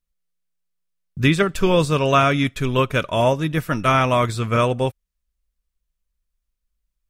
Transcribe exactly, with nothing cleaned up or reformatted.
These are tools that allow you to look at all the different dialogues available.